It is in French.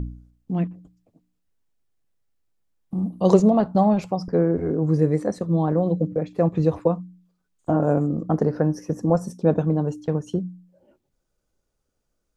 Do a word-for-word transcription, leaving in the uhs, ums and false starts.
Ouais. Mm. Heureusement, maintenant, je pense que vous avez ça sûrement à Londres, on peut acheter en plusieurs fois euh, un téléphone. Parce que c'est- moi, c'est ce qui m'a permis d'investir aussi.